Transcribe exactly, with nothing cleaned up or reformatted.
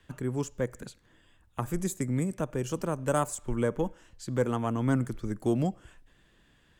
ακριβούς παίκτες. Αυτή τη στιγμή τα περισσότερα drafts που βλέπω, συμπεριλαμβανομένου και του δικού μου,